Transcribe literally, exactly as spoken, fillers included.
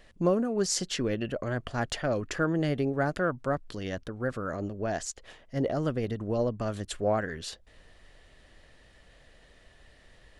Mona was situated on a plateau terminating rather abruptly at the river on the west and elevated well above its waters.